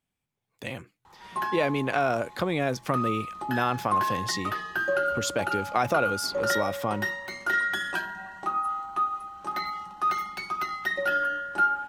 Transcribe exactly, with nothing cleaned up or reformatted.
Damn. Yeah, I mean, uh, coming as from the non-Final Fantasy perspective, I thought it was, it was a lot of fun.